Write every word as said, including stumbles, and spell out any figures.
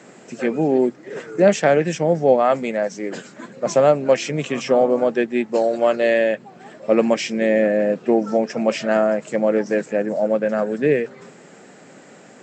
که بود دیدم شرایط شما واقعا بی‌نظیر بود. مثلا ماشینی که شما به ما دادید به عنوان حالا ماشین دوم، چون ماشین که ما رزرو کردیم آماده نبوده،